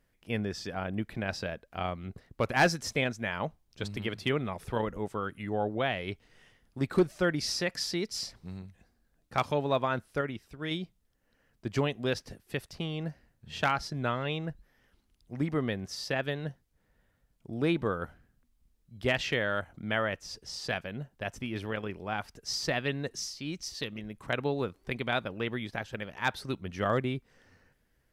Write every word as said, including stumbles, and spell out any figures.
in this uh, new Knesset. Um, but as it stands now, just mm-hmm. to give it to you, and I'll throw it over your way, Likud thirty-six seats, mm-hmm. Kachol Lavan thirty-three, the Joint List fifteen, mm-hmm. Shas nine, Lieberman seven, Labor, Gesher, Meretz seven. That's the Israeli left. Seven seats. I mean, incredible to think about that Labor used to actually have an absolute majority.